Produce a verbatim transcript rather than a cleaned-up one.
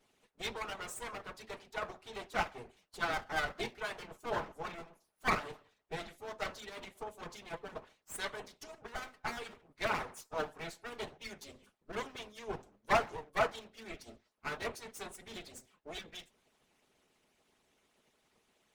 Gibbon anasema katika kitabu kile chake cha uh, Decline and Fall volume five page four thirteen hadi four fourteen ya kwamba seventy-two black-eyed girls of resplendent beauty, blooming youth, virgin purity, and excellent sensibilities will be